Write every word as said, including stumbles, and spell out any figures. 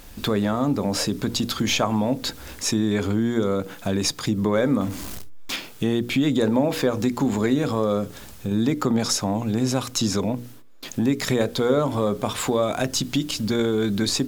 citoyen dans ces petites rues charmantes, ces rues euh, à l'esprit bohème. Et puis également faire découvrir euh, les commerçants, les artisans, les créateurs euh, parfois atypiques de, de ces